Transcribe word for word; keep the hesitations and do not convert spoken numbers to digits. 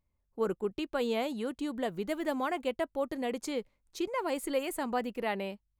ஒரு குட்டிப் பையன் யூட்யூப்ல விதவிதமான கெட்டப் போட்டு நடிச்சு, சின்ன வயசுலயே சம்பாதிக்கறானே...